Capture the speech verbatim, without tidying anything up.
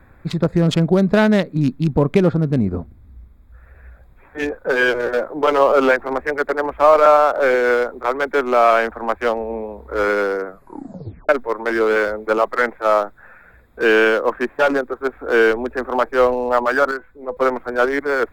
qué situación se encuentran y, y por qué los han detenido. Sí, eh, bueno, la información que tenemos ahora eh, realmente es la información eh, por medio de, de la prensa eh, oficial, y entonces eh, mucha información a mayores no podemos añadir,